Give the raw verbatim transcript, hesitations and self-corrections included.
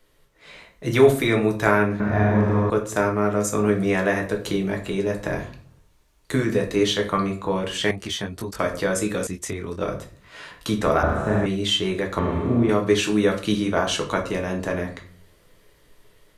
Egy jó film után elgondolkodtál már azon, hogy milyen lehet a kémek élete? Küldetések, amikor senki sem tudhatja az igazi célodat. Kitalált személyiségek, amik újabb és újabb kihívásokat jelentenek.